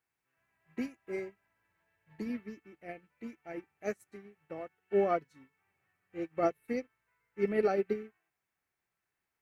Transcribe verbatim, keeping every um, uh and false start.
D A D V E N T I S T dot O R G। एक बार फिर email ID